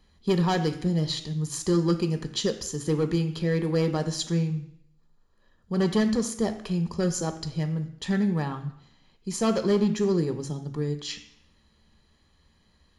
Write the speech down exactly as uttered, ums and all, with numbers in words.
He had hardly finished and was still looking at the chips as they were being carried away by the stream, when a gentle step came close up to him, and turning round, he saw that Lady Julia was on the bridge.